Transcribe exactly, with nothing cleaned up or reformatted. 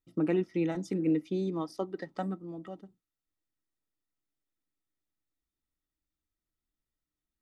في مجال الفريلانسنج ان في منصات بتهتم بالموضوع ده؟